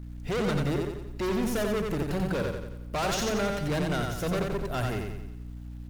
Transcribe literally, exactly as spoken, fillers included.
हे मंदिर तेविसावे तीर्थंकर पार्श्वनाथ यांना समर्पित आहे.